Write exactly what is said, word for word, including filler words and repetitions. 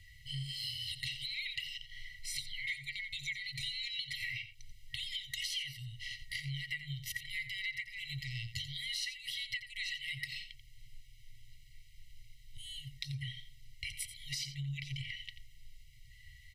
鉄の牛の檻である。